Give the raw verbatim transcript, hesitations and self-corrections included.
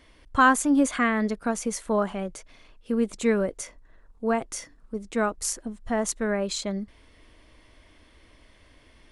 Passing his hand across his forehead, he withdrew it, wet with drops of perspiration.